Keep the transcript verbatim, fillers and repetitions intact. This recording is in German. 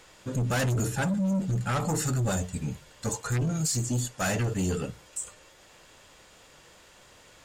Sie wollten beide gefangen nehmen und Argo vergewaltigen, doch können sie sich beide wehren.